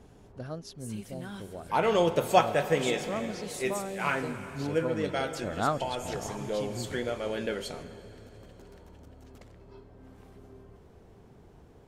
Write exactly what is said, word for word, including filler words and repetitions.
The huntsman thanked the wife. I don't know what the fuck that thing is. It's. I'm literally about to just pause this and go scream out my window or something.